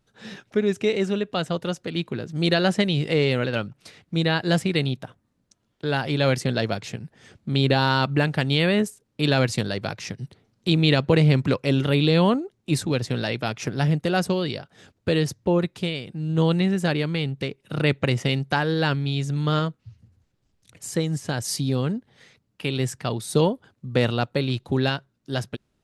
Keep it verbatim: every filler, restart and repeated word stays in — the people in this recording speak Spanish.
Pero es que eso le pasa a otras películas. Mira la ceni eh, mira La Sirenita la, y la versión live action. Mira Blancanieves y la versión live action. Y mira, por ejemplo, El Rey León y su versión live action. La gente las odia, pero es porque no necesariamente representa la misma sensación que les causó ver la película, las películas